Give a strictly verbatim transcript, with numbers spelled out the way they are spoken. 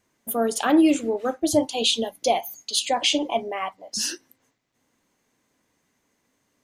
for his unusual representation of death, destruction and madness.